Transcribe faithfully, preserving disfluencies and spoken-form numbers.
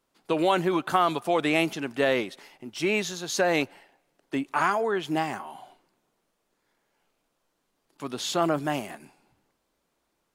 the one who would come before the Ancient of Days. And Jesus is saying, the hour is now for the Son of Man